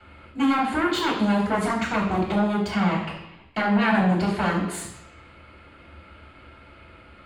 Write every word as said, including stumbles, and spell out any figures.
The unfortunate youth was entrappled in the attack and one in the defense.